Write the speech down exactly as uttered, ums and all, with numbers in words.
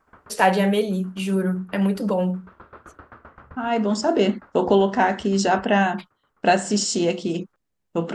Gostar de Amélie, juro. É muito bom. Ai, bom saber. Vou colocar aqui já para para assistir aqui. Vou